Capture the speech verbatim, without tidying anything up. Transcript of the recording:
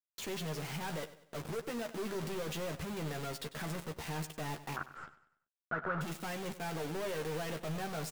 administration has a habit of whipping up legal D O J opinion memos to cover for past bad acts. Like when he finally found a lawyer to write up a memo